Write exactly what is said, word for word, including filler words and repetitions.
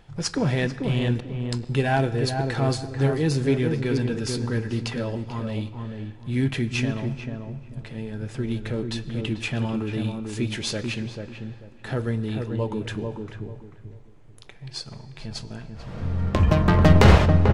Let's go ahead and, and get out of this because there is a video that goes into this in greater detail on a YouTube channel, okay, the three D Coat YouTube channel under the feature section, covering the logo tool. Okay, so cancel that.